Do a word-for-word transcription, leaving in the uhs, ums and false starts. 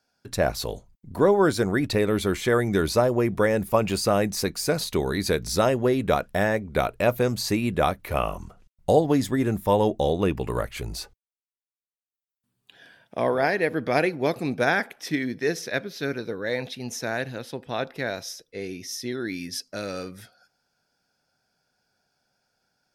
Tassel. Growers and retailers are sharing their Xyway brand fungicide success stories at xyway dot ag dot f m c dot com. Always read and follow all label directions. All right, everybody, welcome back to this episode of the Ranching Side Hustle Podcast, a series of